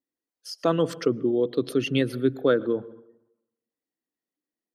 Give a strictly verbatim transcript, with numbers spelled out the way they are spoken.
"Stanowczo było to coś niezwykłego."